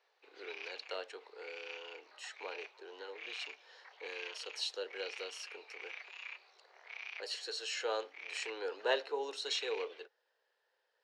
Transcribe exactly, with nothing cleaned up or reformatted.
ürünler daha çok e, düşük maliyetli ürünler olduğu için e, satışlar biraz daha sıkıntılı. Açıkçası şu an düşünmüyorum. Belki olursa şey olabilir.